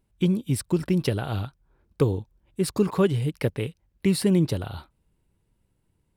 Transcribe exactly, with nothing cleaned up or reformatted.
ᱤᱧ ᱤᱥᱠᱩᱞ ᱛᱤᱧ ᱪᱟᱞᱟᱜᱼᱟ ᱛᱚ ᱤᱥᱠᱩᱞ ᱠᱷᱚᱡ ᱦᱮᱡ ᱠᱟᱛᱮ ᱴᱤᱭᱩᱥᱚᱱᱤᱧ ᱪᱟᱞᱟᱜᱼᱟ ᱾